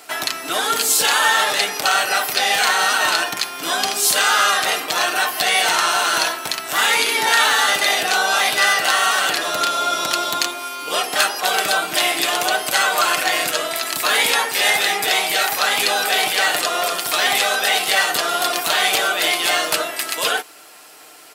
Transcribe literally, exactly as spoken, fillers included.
Non saben parrafear, non saben parrafear. Ay, ladero, ay, ladaro, volta por los medios, volta barredo. Fallo que ven bella, fallo bellador, fallo bellador, fallo bellador.